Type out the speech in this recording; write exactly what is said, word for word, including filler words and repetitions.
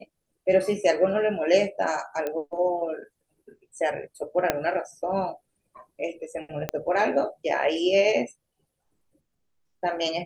Pero sí, si algo no le molesta, algo se arrechó por alguna razón, este, se molestó por algo, ya ahí es, también es